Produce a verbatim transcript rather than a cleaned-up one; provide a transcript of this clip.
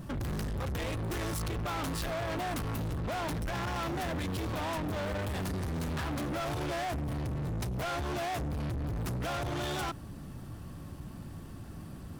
But big wheels keep on turning, well, Proud Mary keep on burning. I'm rolling, rolling, rolling on.